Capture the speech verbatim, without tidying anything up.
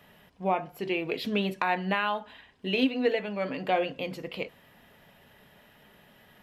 one to do, which means I'm now leaving the living room and going into the kitchen.